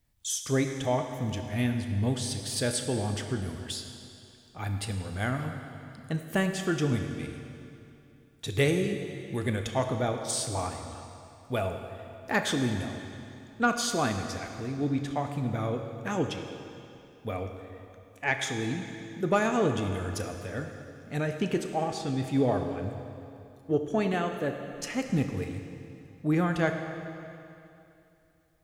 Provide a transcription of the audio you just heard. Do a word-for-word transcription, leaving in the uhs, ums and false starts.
Straight talk from Japan's most successful entrepreneurs. I'm Tim Romero, and thanks for joining me. Today, we're going to talk about slime. Well, actually, no. Not slime exactly. We'll be talking about algae. Well, actually, the biology nerds out there, and I think it's awesome if you are one, will point out that technically, we aren't act-